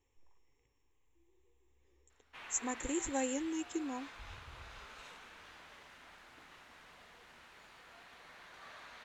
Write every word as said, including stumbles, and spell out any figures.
смотреть военное кино